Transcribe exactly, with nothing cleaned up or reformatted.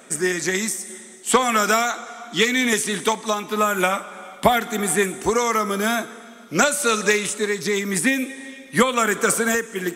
izleyeceğiz. Sonra da yeni nesil toplantılarla partimizin programını nasıl değiştireceğimizin yol haritasını hep birlikte